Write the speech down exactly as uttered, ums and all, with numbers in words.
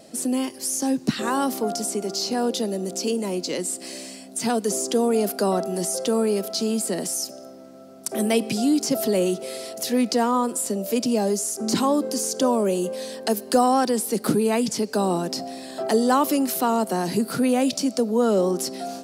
Isn't it so powerful to see the children and the teenagers tell the story of God and the story of Jesus? And they beautifully, through dance and videos, told the story of God as the creator God, a loving Father who created the world